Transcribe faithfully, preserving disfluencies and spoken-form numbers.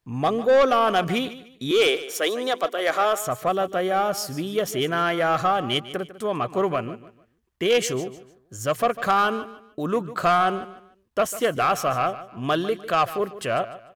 मंगोलानभि ये सैन्यपतयः सफलतया स्वीयसेनायाः नेतृत्वमकुर्वन् तेषु जफर खान, उलुघ खान, तस्य दासः मल्लिक काफूर् च